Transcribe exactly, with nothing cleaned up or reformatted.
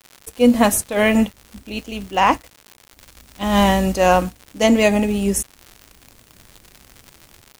skin has turned completely black, and um, then we are going to be using